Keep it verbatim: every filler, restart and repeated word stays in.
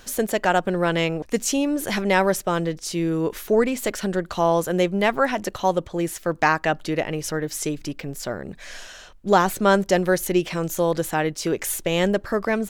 Since it got up and running, the teams have now responded to four thousand six hundred calls, and they've never had to call the police for backup due to any sort of safety concern. Last month, Denver City Council decided to expand the program's